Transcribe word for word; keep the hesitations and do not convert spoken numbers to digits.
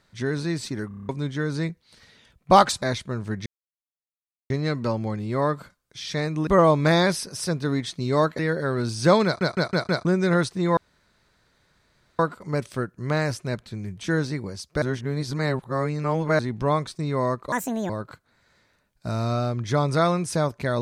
Jersey, Cedar Grove, New Jersey, Bucks, Ashburn, Virginia, Belmore, New York, Chandlerboro, Mass, Center Reach, New York, Arizona, no, no, no, no. Lindenhurst, New York, Medford, Mass, Neptune, New Jersey, West Bedford, Bronx, New York, New York, um, Johns Island, South Carolina.